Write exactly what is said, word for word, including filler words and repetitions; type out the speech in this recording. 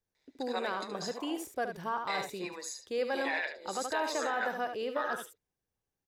पूर्णा महती स्पर्धा आसीत्। केवलम् अवकाशवादः एव अस्ति।